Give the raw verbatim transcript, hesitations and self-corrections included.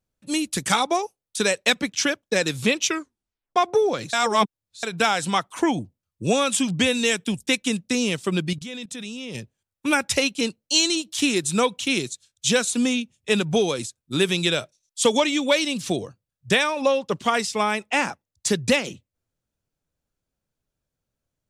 Me to Cabo, to that epic trip, that adventure. My boys, our dies, my crew, ones who've been there through thick and thin from the beginning to the end. I'm not taking any kids, no kids, just me and the boys living it up. So what are you waiting for? Download the Priceline app today.